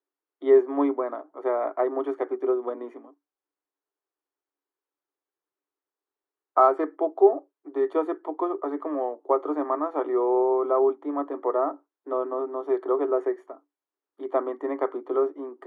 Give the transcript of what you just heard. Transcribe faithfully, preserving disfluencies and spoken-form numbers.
Y es muy buena, o sea, hay muchos capítulos buenísimos. Hace poco, de hecho hace poco, hace como cuatro semanas salió la última temporada. No, no, no sé, creo que es la sexta. Y también tiene capítulos increíbles.